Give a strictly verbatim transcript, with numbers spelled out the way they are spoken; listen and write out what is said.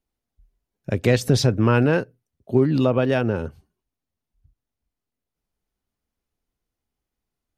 Aquesta setmana cull l'avellana.